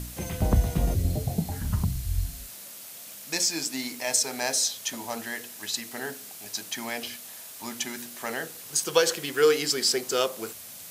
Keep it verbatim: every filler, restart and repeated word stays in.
This is the S M S two hundred receipt printer. It's a two inch Bluetooth printer. This device can be really easily synced up with